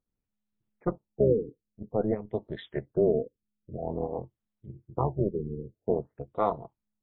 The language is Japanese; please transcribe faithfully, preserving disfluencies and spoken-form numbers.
ちょっとイタリアンっぽくしてて、あの、バジルのソースとか、